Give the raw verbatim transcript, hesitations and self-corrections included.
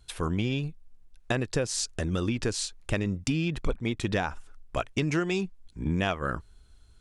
For me, Anytus and Meletus can indeed put me to death, but injure me? Never.